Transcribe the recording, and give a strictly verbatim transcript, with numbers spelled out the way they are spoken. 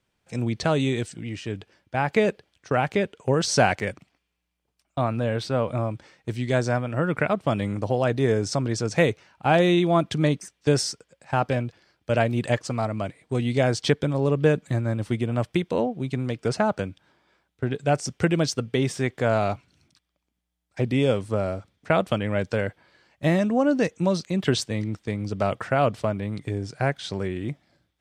and we tell you if you should back it, track it, or sack it on there. So um, if you guys haven't heard of crowdfunding, the whole idea is somebody says, hey, I want to make this happen, but I need X amount of money. Will you guys chip in a little bit? And then if we get enough people, we can make this happen. That's pretty much the basic uh, idea of uh, crowdfunding right there. And one of the most interesting things about crowdfunding is actually